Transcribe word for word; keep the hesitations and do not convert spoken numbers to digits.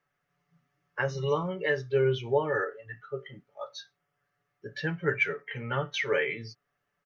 As long as there is water in the cooking pot, the temperature cannot rise.